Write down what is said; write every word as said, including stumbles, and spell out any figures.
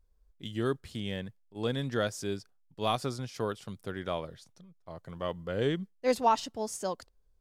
European linen dresses, blouses, and shorts from thirty dollars. That's what I'm talking about, babe. There's washable silk